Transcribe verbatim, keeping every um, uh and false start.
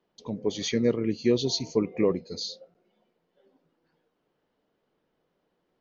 Composiciones religiosas y folclóricas.